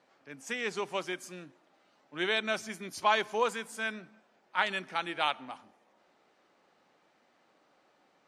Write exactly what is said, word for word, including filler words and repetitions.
den C S U-Vorsitzenden. Und wir werden aus diesen zwei Vorsitzenden einen Kandidaten machen.